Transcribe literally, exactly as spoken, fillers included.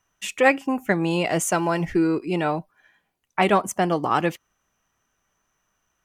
striking for me as someone who, you know, I don't spend a lot of